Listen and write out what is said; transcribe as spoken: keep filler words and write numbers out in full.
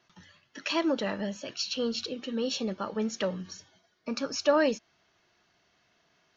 The camel drivers exchanged information about windstorms and told stories.